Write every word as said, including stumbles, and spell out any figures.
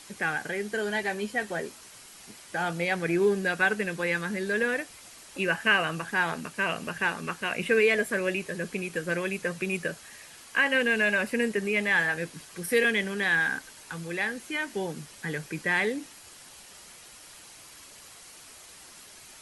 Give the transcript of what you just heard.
estaba dentro de una camilla, cual estaba media moribunda aparte, no podía más del dolor, y bajaban, bajaban, bajaban, bajaban, bajaban, y yo veía los arbolitos, los pinitos, arbolitos, pinitos. Ah, no, no, no, no, yo no entendía nada, me pusieron en una ambulancia, pum, al hospital.